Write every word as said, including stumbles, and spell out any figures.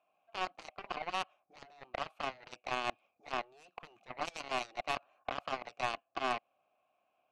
ตอนแต่ก็บอกว่าอย่าลืมรับฟังรายการอย่างนี้คุณจะว่ายังไงนะครับรับฟังรายการต่อ